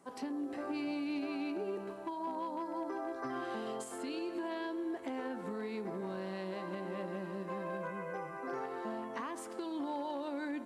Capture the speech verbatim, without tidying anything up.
People see them everywhere. Ask the Lord